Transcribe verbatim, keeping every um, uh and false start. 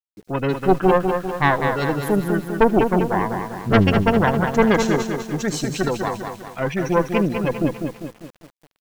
我的波波啊，我的这个孙子都不封王。那这个封王，它真的是不是形式的王，而是说跟你克不。